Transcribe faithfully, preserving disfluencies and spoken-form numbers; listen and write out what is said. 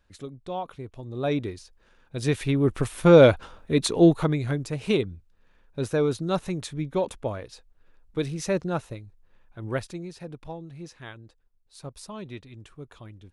looked darkly upon the ladies, as if he would prefer its all coming home to him, as there was nothing to be got by it. But he said nothing, and resting his head upon his hand, subsided into a kind of